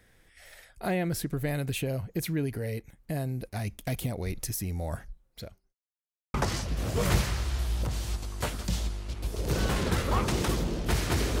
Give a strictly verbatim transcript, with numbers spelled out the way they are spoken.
I am a super fan of the show. It's really great, and I, I can't wait to see more. So.